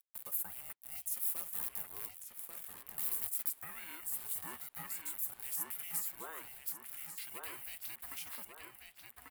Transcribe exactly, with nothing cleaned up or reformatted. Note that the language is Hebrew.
It's a fun experience. It's good experience. Right.